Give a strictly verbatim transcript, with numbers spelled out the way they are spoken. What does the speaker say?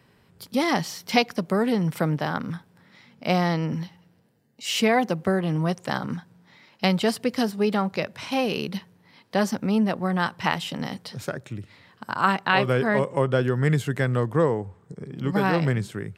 yes, take the burden from them and share the burden with them. And just because we don't get paid doesn't mean that we're not passionate. Exactly. I, I've or, that, heard, or, or that your ministry cannot grow. Look right. at your ministry.